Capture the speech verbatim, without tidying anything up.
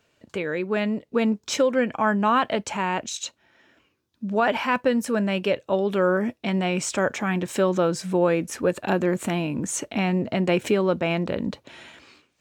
theory. When when children are not attached, what happens when they get older and they start trying to fill those voids with other things and, and they feel abandoned?